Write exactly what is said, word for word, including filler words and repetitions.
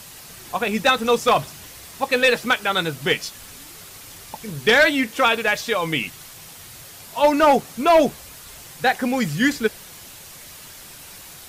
Okay, he's down to no subs. Fucking lay the smackdown on this bitch. Fucking dare you try to do that shit on me. Oh no, no! That Kamui's useless.